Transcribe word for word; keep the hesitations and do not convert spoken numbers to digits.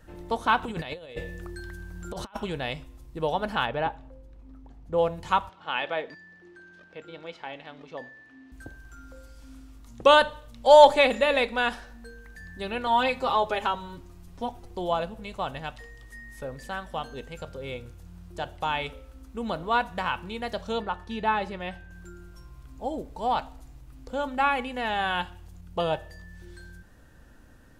โต๊ะค้ากูอยู่ไหนเอ่ยโต๊ะค้ากูอยู่ไหนจะบอกว่ามันหายไปละโดนทับหายไปเพชรนี่ยังไม่ใช้นะครับคุณผู้ชมเปิดโอเคได้เหล็กมาอย่างน้อยๆก็เอาไปทำพวกตัวอะไรพวกนี้ก่อนนะครับเสริมสร้างความอึดให้กับตัวเองจัดไปดูเหมือนว่าดาบนี่น่าจะเพิ่มลัคกี้ได้ใช่ไหมโอ้กอดเพิ่มได้นี่นาเปิด